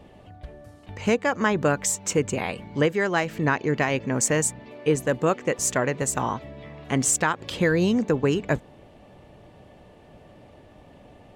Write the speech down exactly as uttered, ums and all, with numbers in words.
Pick up my books today. Live Your Life, Not Your Diagnosis is the book that started this all. And stop carrying the weight of